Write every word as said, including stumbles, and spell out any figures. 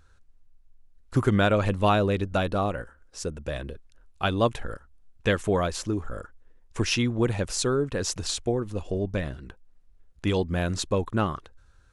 "Cucumetto had violated thy daughter," said the bandit. "I loved her, therefore I slew her, for she would have served as the sport of the whole band." The old man spoke not.